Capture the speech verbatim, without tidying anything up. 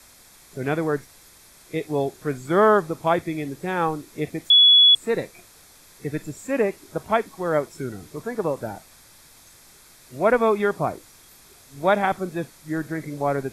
So in other words, it will preserve the piping in the town if it's acidic. If it's acidic, the pipes wear out sooner. So think about that. What about your pipes? What happens if you're drinking water that's